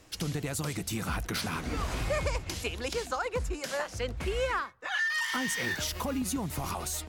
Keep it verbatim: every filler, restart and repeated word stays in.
Stunde der Säugetiere hat geschlagen. Dämliche Säugetiere, das sind wir. Ice Age, Kollision voraus.